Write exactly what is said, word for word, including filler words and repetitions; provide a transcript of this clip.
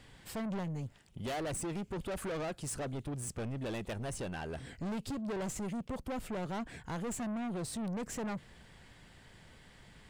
fin de l'année. Il y a la série Pour toi Flora qui sera bientôt disponible à l'international. L'équipe de la série Pour toi Flora a récemment reçu une excellente